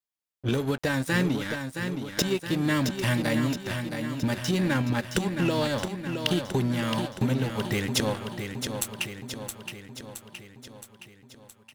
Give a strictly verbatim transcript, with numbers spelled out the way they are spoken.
Lobo Tanzania tye ki nam Tanganyika ma tye nam matut loyo ki kunyao me lobo del Chor.